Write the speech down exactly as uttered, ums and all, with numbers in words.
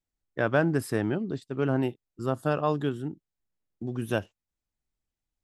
Ya ben de sevmiyorum da işte böyle hani Zafer Algöz'ün bu güzel.